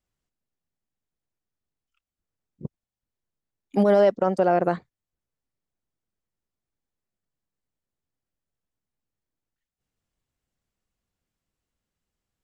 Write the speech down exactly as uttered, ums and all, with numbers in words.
Bueno, de pronto, la verdad.